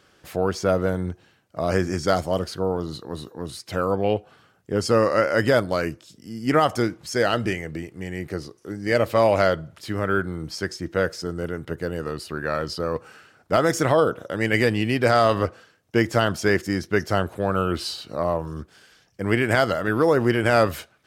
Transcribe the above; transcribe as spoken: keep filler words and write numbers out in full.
four seven. Uh, his, his athletic score was, was, was terrible. You know, so uh, again, like, you don't have to say I'm being a meanie, because the N F L had two hundred sixty picks and they didn't pick any of those three guys. So that makes it hard. I mean, again, you need to have big time safeties, big time corners. Um, and we didn't have that. I mean, really, we didn't have